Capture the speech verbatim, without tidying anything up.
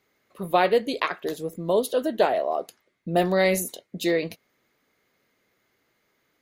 provided the actors with most of the dialogue, memorized during